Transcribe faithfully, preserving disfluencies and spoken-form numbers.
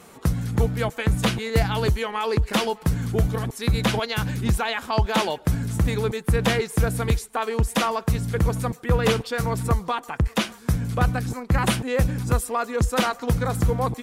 Kúpio fencidine, ali bio mali kalup. Ukro cigi konja i zajahao galop. Stigli mi ce de i sve sam ih stavio u stalak. Ispekao sam pile i očenuo sam batak. Batak sam kasnije zasladio sa ratluk, raskomotio